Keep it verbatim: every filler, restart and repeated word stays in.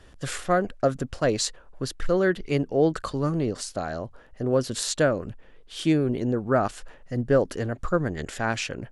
The front of the place was pillared in old colonial style and was of stone, hewn in the rough and built in a permanent fashion.